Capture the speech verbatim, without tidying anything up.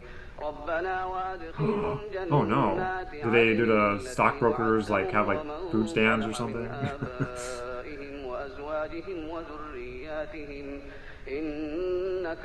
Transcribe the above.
Oh no. Do they do the stockbrokers like have like food stands or something?